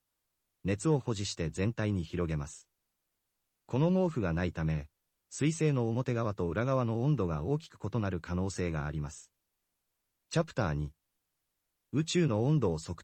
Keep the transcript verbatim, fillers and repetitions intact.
熱を保持して全体に広げます。この毛布がないため、水性の表側と裏側の温度が大きく異なる可能性があります。チャプターに、宇宙の温度を測